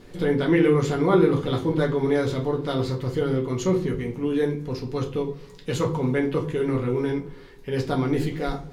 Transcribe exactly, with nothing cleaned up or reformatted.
treinta mil euros anuales los que la Junta de Comunidades aporta a las actuaciones del consorcio, que incluyen, por supuesto, esos conventos que hoy nos reúnen en esta magnífica